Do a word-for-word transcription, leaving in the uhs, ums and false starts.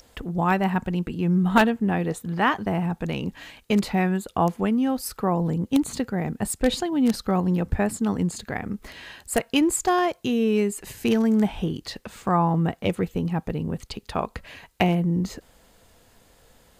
why they're happening, but you might have noticed that they're happening in terms of when you're scrolling Instagram, especially when you're scrolling your personal Instagram. So Insta is feeling the heat from everything happening with TikTok and